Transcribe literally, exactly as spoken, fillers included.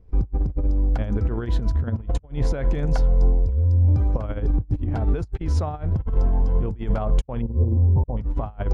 and the duration is currently twenty seconds, but if you have this piece on, you'll be about twenty-eight point five